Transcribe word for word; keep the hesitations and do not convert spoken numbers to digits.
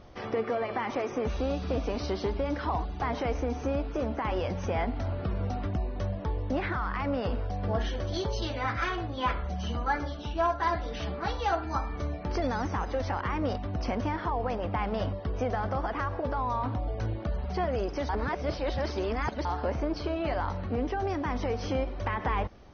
对各类办税信息进行实时监控，办税信息近在眼前。你好，艾米，我是机器人艾米，请问您需要办理什么业务？智能小助手艾米全天候为你待命，记得多和它互动哦。这里就是核心区域了，云桌面办税区搭载